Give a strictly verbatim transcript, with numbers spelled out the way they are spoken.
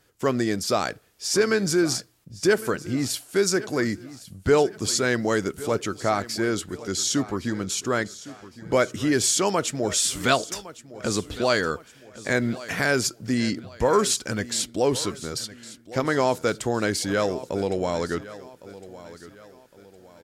from the inside. Simmons is different. He's physically built the same way that Fletcher Cox is, with this superhuman strength, but he is so much more svelte as a player and has the burst and explosiveness coming off that torn A C L a little while ago.